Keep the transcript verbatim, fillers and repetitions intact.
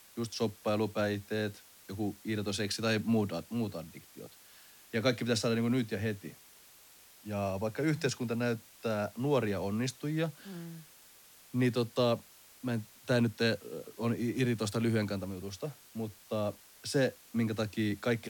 just shoppailu, päihteet, joku irtoseksi tai muut, muut addiktiot. Ja kaikki pitäisi saada niin kuin nyt ja heti. Ja vaikka yhteiskunta näyttää nuoria onnistujia, mm. niin tota, tämä nyt on iri tuosta lyhyen kantamutusta, mutta se, minkä takia kaikki